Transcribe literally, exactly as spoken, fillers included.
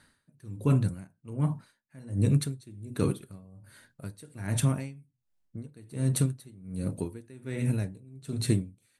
thường quân chẳng hạn, đúng không? Hay là những chương trình như kiểu ờ, ờ, chiếc lá cho em, những cái ờ, chương trình ờ, của vê tê vê, hay là những chương trình